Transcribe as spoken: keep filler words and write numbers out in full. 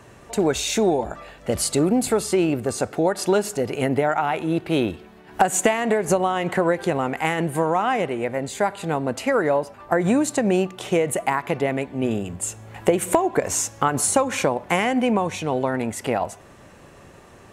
to assure that students receive the supports listed in their I E P. A standards-aligned curriculum and variety of instructional materials are used to meet kids' academic needs. They focus on social and emotional learning skills,